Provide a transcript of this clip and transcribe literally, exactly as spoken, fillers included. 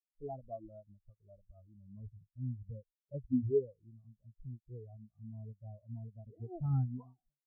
It's a lot about love, and I talk a lot about, you know, emotional things, but let's be real. You know, I'm, I'm twenty-three. I'm, I'm all about, I'm all about a good time. You know?